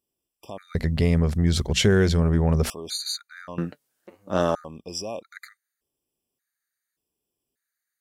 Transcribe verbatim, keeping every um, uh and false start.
kind of like a game of musical chairs. You want to be one of the first to sit down. Um, is that